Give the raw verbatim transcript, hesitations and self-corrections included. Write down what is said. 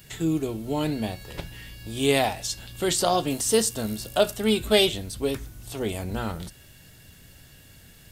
two to one method. Yes, for solving systems of three equations with three unknowns.